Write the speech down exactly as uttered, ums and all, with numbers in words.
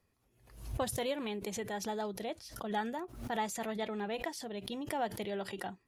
Posteriormente se traslada a Utrecht, Holanda, para desarrollar una beca sobre química bacteriológica.